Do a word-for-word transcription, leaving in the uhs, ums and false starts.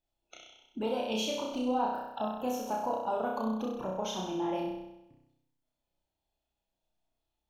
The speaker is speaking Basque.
bere exekutiboak aurkeztutako aurrekontu proposamenaren.